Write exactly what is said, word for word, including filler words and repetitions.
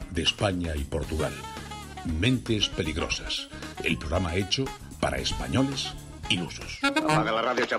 de España y Portugal. Mentes Peligrosas, el programa hecho para españoles ilusos. Apaga la radio, chaval.